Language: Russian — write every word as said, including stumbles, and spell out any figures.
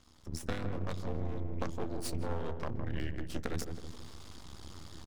постоянно находится, но там и какие-то